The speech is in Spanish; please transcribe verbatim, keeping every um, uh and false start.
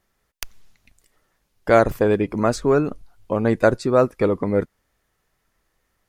Carl Frederick Maxwell o Nate Archibald que lo convirtieron en el primer Presidente.